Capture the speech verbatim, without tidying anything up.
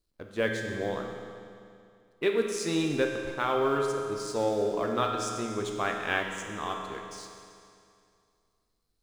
Objection one. It would seem that the powers of the soul are not distinguished by acts and objects.